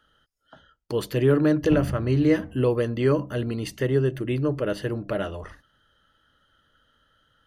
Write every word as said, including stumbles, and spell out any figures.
Posteriormente la familia lo vendió al Ministerio de Turismo para hacer un parador.